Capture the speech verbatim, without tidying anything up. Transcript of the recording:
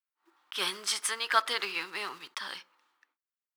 現実に勝てる夢を見たい。